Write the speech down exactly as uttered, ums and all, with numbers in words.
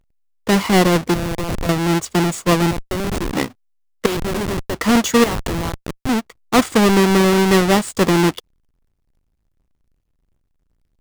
the head of the Union government's Venezuelan movement. They leave the country after March eighth, a former Marine arrested in the